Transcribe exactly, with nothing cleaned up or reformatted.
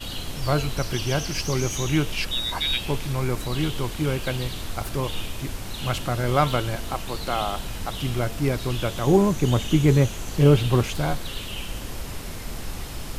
βάζουν τα παιδιά τους στο λεωφορείο της κόκκινο λεωφορείο, το οποίο έκανε αυτό, μας παρελάμβανε από, τα, από την πλατεία των Ταταούρων και μας πήγαινε έως μπροστά